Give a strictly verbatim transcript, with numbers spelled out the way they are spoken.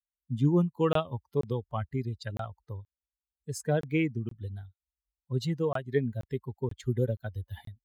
ᱡᱩᱣᱟᱹᱱ ᱠᱚᱲᱟ ᱚᱠᱛᱚ ᱫᱚ ᱯᱟᱨᱴᱤ ᱨᱮ ᱪᱟᱞᱟᱜ ᱚᱠᱛᱚ ᱮᱥᱠᱟᱨ ᱜᱮᱭ ᱫᱩᱲᱩᱵ ᱞᱮᱱᱟ ᱚᱡᱮ ᱫᱚ ᱟᱡᱨᱮᱱ ᱜᱟᱛᱮ ᱠᱚᱠᱚ ᱪᱷᱩᱰᱟᱹᱨ ᱟᱠᱟᱫᱮ ᱛᱟᱦᱮᱸ ᱾